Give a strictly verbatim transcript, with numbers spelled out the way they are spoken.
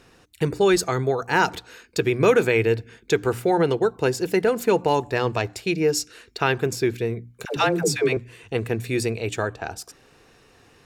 Employees are more apt to be motivated to perform in the workplace if they don't feel bogged down by tedious, time-consuming, time-consuming, and confusing H R tasks.